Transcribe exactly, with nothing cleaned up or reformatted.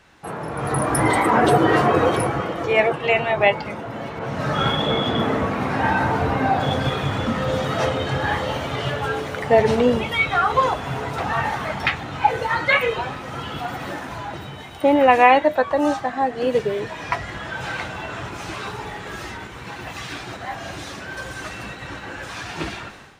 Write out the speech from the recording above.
Aeroplane में बैठे गर्मी पेन लगाए थे, पता नहीं कहाँ गिर गई।